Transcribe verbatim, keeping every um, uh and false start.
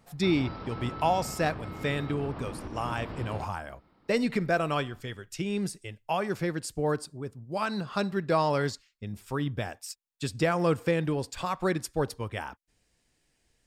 D, you'll be all set when FanDuel goes live in Ohio. Then you can bet on all your favorite teams in all your favorite sports with one hundred dollars in free bets. Just download FanDuel's top-rated sportsbook app.